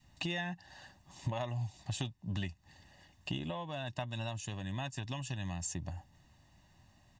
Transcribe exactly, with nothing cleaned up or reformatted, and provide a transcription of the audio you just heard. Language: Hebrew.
כי בא לו פשוט בלי. כי היא לא הייתה בן אדם שאוהב אנימציות, לא משנה מה הסיבה.